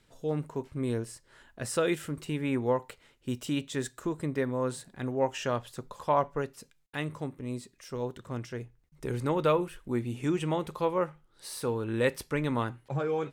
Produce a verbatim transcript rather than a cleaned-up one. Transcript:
home-cooked meals. Aside from T V work, he teaches cooking demos and workshops to corporates and companies throughout the country. There's no doubt we've a huge amount to cover, so let's bring him on. Hi Owen,